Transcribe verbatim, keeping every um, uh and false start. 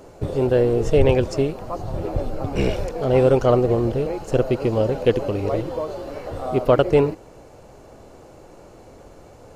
இந்த இசை நிகழ்ச்சி அனைவரும் கலந்து கொண்டு சிறப்பிக்குமாறு கேட்டுக்கொள்கிறேன். இப்படத்தின்